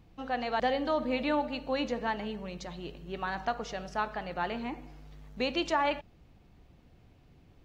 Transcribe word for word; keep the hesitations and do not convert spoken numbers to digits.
करने वाले दरिंदों भेड़ियों की कोई जगह नहीं होनी चाहिए। ये मानवता को शर्मसार करने वाले हैं। बेटी चाहे